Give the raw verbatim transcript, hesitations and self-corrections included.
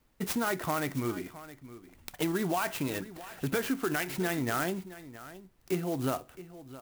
It's an iconic movie. Iconic movie. And rewatching it, especially for nineteen ninety-nine, it holds up. It holds up.